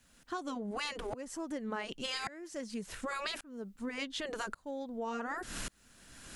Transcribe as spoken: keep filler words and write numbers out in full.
How the wind whistled in my ears as you threw me from the bridge into the cold water.